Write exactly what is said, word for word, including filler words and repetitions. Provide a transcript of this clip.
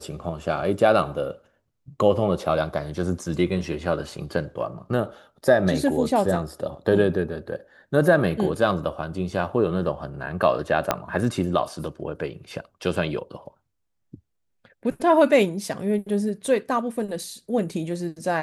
情况下，哎，家长的沟通的桥梁感觉就是直接跟学校的行政端嘛。那在美国这样子的，就是、对对对对对。那在美国这样子的环境下，嗯、会有那种很难搞的家长吗？还是其实老师都不会被影响？就算有的话，不太会被影响，因为就是最大部分的问题就是在